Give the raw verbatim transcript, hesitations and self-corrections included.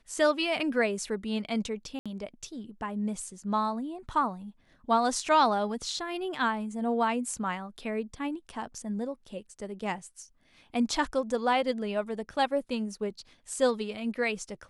Sylvia and Grace were being entertained at tea by Missus Molly and Polly, while Estralla, with shining eyes and a wide smile, carried tiny cups and little cakes to the guests, and chuckled delightedly over the clever things which Sylvia and Grace declared